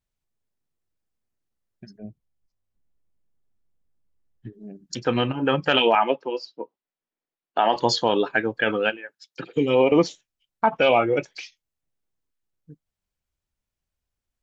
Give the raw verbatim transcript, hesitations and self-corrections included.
مم. مم. انت من النوع لو انت لو عملت وصفه عملت وصفه ولا حاجه وكانت غاليه بتاكلها برضه حتى لو عجبتك؟